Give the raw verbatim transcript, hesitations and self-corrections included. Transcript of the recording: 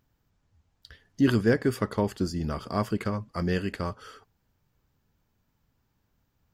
Ihre Werke verkaufte sie nach Afrika, Amerika